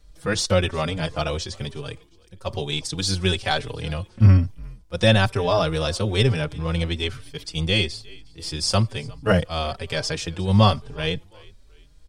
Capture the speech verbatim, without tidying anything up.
first started running, I thought I was just going to do like a couple of weeks, which is really casual, you know. Mm-hmm. But then after a while, I realized, oh, wait a minute, I've been running every day for fifteen days. This is something. Right. Uh, I guess I should do a month, right?